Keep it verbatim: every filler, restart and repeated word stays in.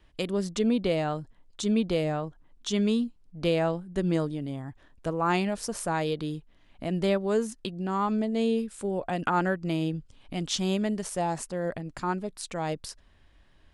It was Jimmie Dale, Jimmie Dale, Jimmie Dale the millionaire, the lion of society, and there was ignominy for an honored name, and shame and disaster and convict stripes